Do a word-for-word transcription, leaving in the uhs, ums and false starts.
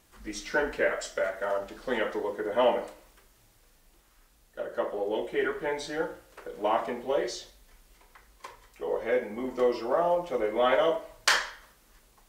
these trim caps back on to clean up the look of the helmet. Got a couple of locator pins here that lock in place. Go ahead and move those around until they line up.